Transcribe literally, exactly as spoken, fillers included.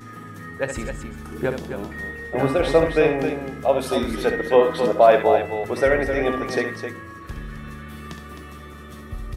Let's see. Let's see. Yep. Yep. And was there something? Obviously, you said the books and the Bible. Was there anything in particular?